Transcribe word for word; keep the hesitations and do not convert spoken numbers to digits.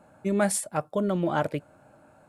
Ini Mas, aku nemu artikel